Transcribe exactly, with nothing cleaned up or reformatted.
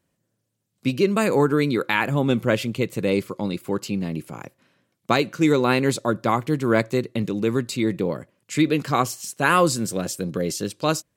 Begin by ordering your at-home impression kit today for only fourteen ninety-five dollars. Bite Clear aligners are doctor-directed and delivered to your door. Treatment costs thousands less than braces. Plus,